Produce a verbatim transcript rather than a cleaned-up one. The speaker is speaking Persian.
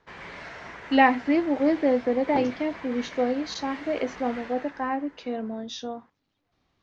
لحظه وقوع زلزله در یکی‌از فروشگاه‌های شهر اسلام‌آباد غرب کرمانشاه